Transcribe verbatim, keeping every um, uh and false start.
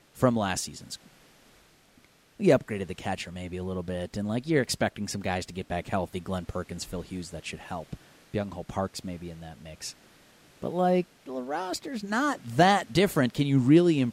from last season's. We upgraded the catcher maybe a little bit, and like you're expecting some guys to get back healthy. Glenn Perkins, Phil Hughes, that should help. Byung-Ho Park's maybe in that mix. But like the roster's not that different. Can you really